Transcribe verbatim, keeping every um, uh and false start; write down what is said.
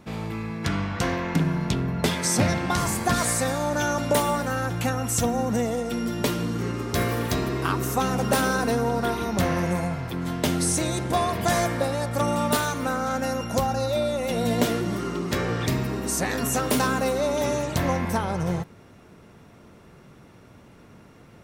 Se bastasse una buona canzone a far dare una mano, si potrebbe trovarla nel cuore senza andare lontano.